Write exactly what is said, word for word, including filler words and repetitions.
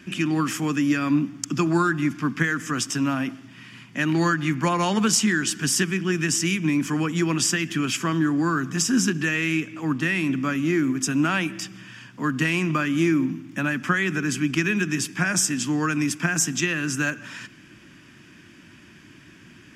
Thank you, Lord, for the um, the word you've prepared for us tonight. And Lord, you've brought all of us here specifically this evening for what you want to say to us from your word. This is a day ordained by you. It's a night ordained by you. And I pray that as we get into this passage, Lord, and these passages, that